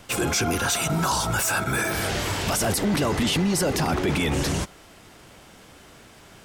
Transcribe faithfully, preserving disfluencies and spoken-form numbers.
Ich wünsche mir das enorme Vermögen. Was als unglaublich mieser Tag beginnt,